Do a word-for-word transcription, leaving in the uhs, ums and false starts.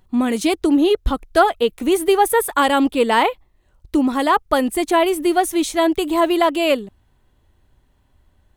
म्हणजे तुम्ही फक्त एकवीस दिवसच आराम केलाय? तुम्हाला पंचेचाळीस दिवस विश्रांती घ्यावी लागेल.